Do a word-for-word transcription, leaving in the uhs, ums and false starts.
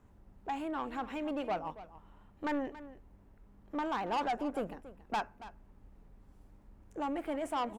ไปให้น้องทำให้ไม่ดีกว่าหรอมันมันหลายรอบแล้วจริงๆอะแบบเราไม่เคยได้ซ้อม